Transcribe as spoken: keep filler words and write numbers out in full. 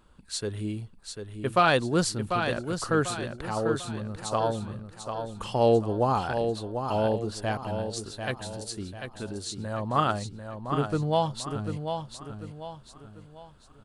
said he, said he, if I had listened to that accursed talisman of Solomon, called the wise, all this happiness, this ecstasy that is now mine, would have been lost, would have been lost, would have been lost, would have been lost.